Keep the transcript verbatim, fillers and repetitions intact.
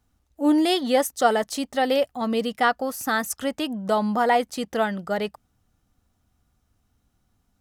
उनले यस चलचित्रले अमेरिकाको सांस्कृतिक दम्भलाई चित्रण गरेको